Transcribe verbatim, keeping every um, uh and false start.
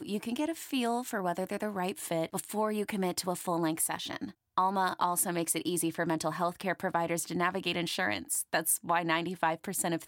you can get a feel for whether they're the right fit before you commit to a full-length session. Alma also makes it easy for mental health care providers to navigate insurance. That's why ninety-five percent of